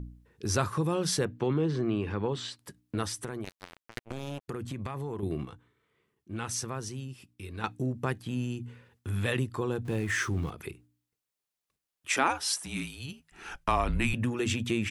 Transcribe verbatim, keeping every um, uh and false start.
Zachoval se pomezný hvozd na straně proti Bavorům, na svazích i na úpatí velikolepé Šumavy. Část její a nejdůležitější